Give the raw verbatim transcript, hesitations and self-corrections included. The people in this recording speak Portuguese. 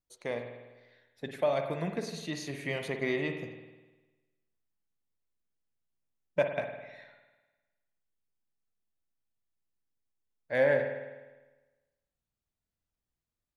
Quer? Se eu te falar que eu nunca assisti esse filme, você acredita? É.